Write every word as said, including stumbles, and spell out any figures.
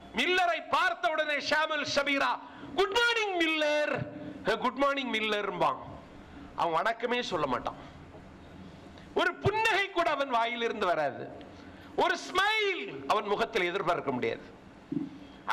மில்லரை பார்த்த உடனே Shamal Shabira, good morning Miller, good morning Miller. அவன் வணக்கமே சொல்ல மாட்டான். ஒரு புன்னகை கூட அவன் வாயிலிருந்து வராது. ஒரு ஸ்மைல் அவன் முகத்தில் எதிர்பார்க்க முடியாது.